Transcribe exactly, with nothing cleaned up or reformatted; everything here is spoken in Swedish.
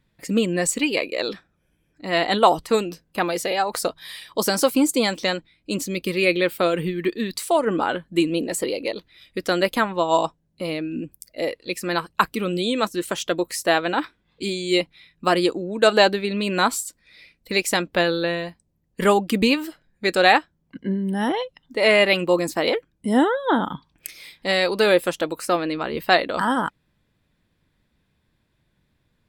minnesregel. En lathund kan man ju säga också. Och sen så finns det egentligen inte så mycket regler för hur du utformar din minnesregel. Utan det kan vara eh, liksom en akronym, alltså de första bokstäverna i varje ord av det du vill minnas. Till exempel eh, Rogbiv, vet du vad det är? Nej. Det är regnbågens färger. Ja. Eh, och då är det första bokstaven i varje färg då. Ah.